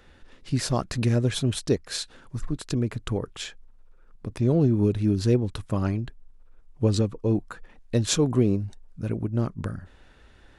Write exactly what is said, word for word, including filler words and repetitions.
He sought to gather some sticks with which to make a torch, but the only wood he was able to find was of oak, and so green that it would not burn.